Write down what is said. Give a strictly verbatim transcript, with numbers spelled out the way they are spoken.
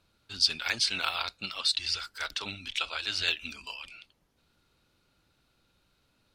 sind einzelne Arten aus dieser Gattung mittlerweile selten geworden.